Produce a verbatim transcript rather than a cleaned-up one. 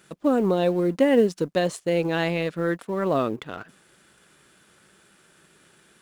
Upon my word, that is the best thing I have heard for a long time.